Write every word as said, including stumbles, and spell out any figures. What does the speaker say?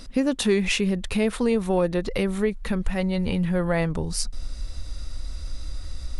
Hitherto she had carefully avoided every companion in her rambles.